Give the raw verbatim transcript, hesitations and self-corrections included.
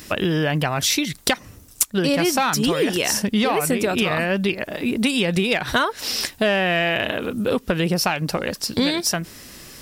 i en gammal kyrka. Är det det? Ja, det, det, är det. det är det. Ja. Uh, uppe vid Kaserntorget. Mm. Sen